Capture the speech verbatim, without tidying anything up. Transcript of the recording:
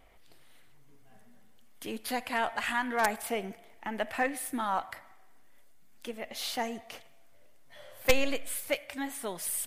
Do you check out the handwriting and the postmark? Give it a shake. Feel its thickness or